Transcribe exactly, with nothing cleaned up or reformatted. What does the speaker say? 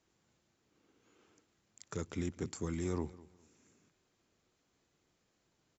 как лепят валеру